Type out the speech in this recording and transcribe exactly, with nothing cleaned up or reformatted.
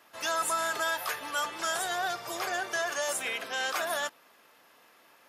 ಗಮನ ನಮ್ಮ ಪುರಂದರ ವಿಠಲ